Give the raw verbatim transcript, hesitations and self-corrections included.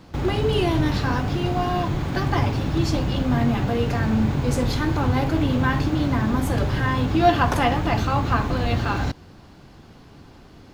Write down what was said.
ไม่มีเลยนะคะพี่ว่าตั้งแต่ที่พี่เช็คอินมาเนี่ยบริการรีเซพชันตอนแรกก็ดีมากที่มีน้ำมาเสิร์ฟให้พี่ประทับใจตั้งแต่เข้าพักเลยค่ะ